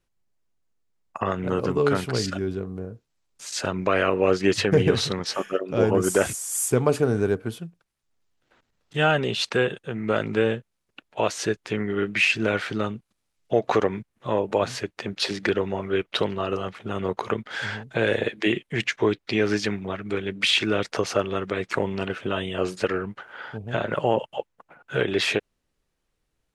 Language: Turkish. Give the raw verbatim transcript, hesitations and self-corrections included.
Yani o da Anladım kanka. hoşuma Sen, gidiyor hocam ya. sen bayağı vazgeçemiyorsun sanırım bu Aynen. hobiden. Sen başka neler yapıyorsun? Yani işte ben de bahsettiğim gibi bir şeyler filan okurum. O Hı bahsettiğim çizgi roman, webtoonlardan filan okurum. hı. Ee, bir üç boyutlu yazıcım var. Böyle bir şeyler tasarlar, belki onları filan yazdırırım. Hı hı. Yani o o- öyle şey.